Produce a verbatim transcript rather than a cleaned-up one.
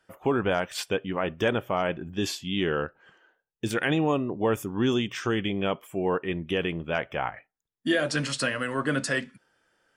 quarterbacks that you've identified this year, is there anyone worth really trading up for in getting that guy? Yeah, it's interesting. I mean, we're going to take